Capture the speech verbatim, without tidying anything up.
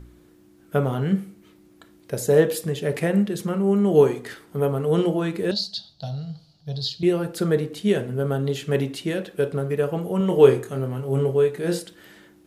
Wenn man das Selbst nicht erkennt, ist man unruhig. Und wenn man unruhig ist, dann wird es schwierig zu meditieren. Und wenn man nicht meditiert, wird man wiederum unruhig. Und wenn man unruhig ist,